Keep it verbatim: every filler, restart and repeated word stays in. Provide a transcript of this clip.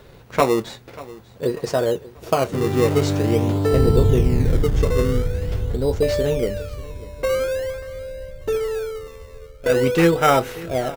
travelled, it's had a five hundred year history and ended up in a gun shop in the northeast of England. Uh, we do have uh,